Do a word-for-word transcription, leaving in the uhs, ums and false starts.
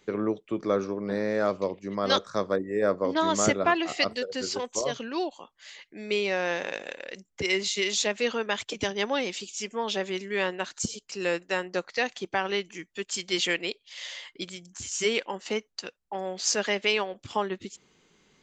lourd toute la journée, avoir du mal Non, à travailler, avoir du non, c'est mal à, pas le fait à de faire te des sentir efforts. lourd, mais euh, des- j'ai- j'avais remarqué dernièrement, et effectivement, j'avais lu un article d'un docteur qui parlait du petit déjeuner. Il disait, en fait, on se réveille, on prend le petit